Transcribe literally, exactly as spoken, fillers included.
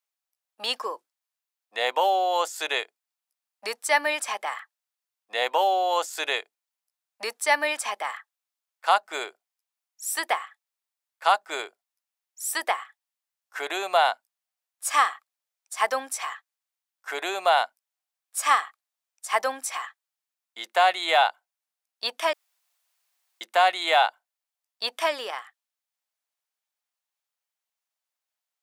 미국 寝坊する 늦잠을 자다 寝坊する 늦잠을 자다 書く 쓰다 書く 쓰다 車 차, 자동차 車 차, 자동차 イタリア 이탈, イタリア 이탈리아